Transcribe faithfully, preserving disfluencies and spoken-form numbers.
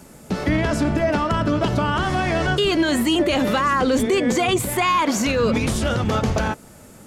E nos intervalos, D J Sérgio. Me chama pra...